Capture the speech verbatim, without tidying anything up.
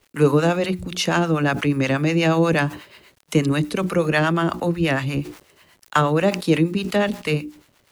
Luego de haber escuchado la primera media hora de nuestro programa o viaje, ahora quiero invitarte